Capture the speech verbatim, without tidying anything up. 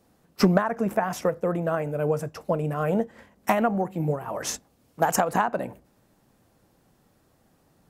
dramatically faster at thirty-nine than I was at twenty-nine, and I'm working more hours. That's how it's happening.